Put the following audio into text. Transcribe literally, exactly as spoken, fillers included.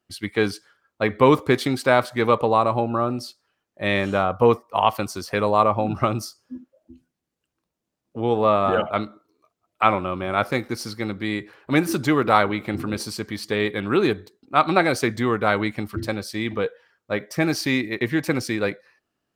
because like both pitching staffs give up a lot of home runs and uh, both offenses hit a lot of home runs. We'll, uh, yeah. I'm, I don't know, man. I think this is going to be, I mean, this is a do or die weekend for Mississippi State and really, a, I'm not going to say do or die weekend for Tennessee, but like Tennessee, if you're Tennessee, like